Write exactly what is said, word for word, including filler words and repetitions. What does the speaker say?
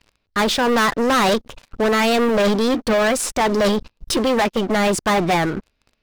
I shall not like, when I am Lady Doris Studley, to be recognized by them.